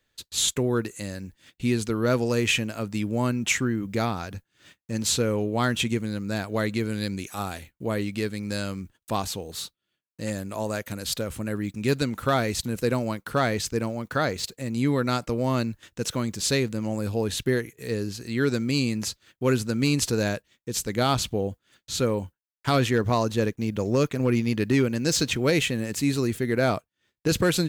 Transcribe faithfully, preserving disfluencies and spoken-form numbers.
stored in. He is the revelation of the one true God. And so why aren't you giving them that? Why are you giving them the eye? Why are you giving them fossils and all that kind of stuff whenever you can give them Christ? And if they don't want Christ, they don't want Christ. And you are not the one that's going to save them. Only the Holy Spirit is. You're the means. What is the means to that? It's the gospel. So how does your apologetic need to look, and what do you need to do? And in this situation, it's easily figured out. This person